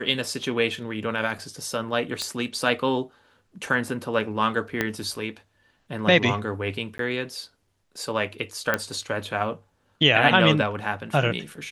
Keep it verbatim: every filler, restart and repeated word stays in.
in a situation where you don't have access to sunlight, your sleep cycle turns into like longer periods of sleep and like Maybe. longer waking periods. So like it starts to stretch out. Yeah, and I know I mean, that would happen for me for sure.